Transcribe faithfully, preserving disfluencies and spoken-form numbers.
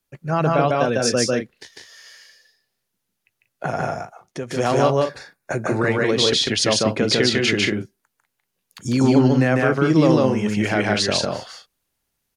Like not, not about, about that. that. It's, it's like, like uh, develop, develop a great, great relationship with yourself, because, because here's the truth. truth. You, you will never be lonely if you have yourself.